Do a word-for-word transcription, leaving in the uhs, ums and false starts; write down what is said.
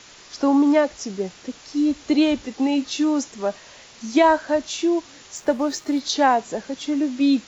что у меня к тебе такие трепетные чувства. Я хочу с тобой встречаться, хочу любить